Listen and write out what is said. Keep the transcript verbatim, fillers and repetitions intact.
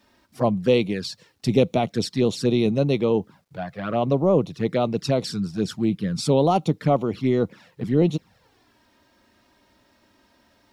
from Vegas to get back to Steel City, and then they go back out on the road to take on the Texans this weekend. So a lot to cover here. If you're interested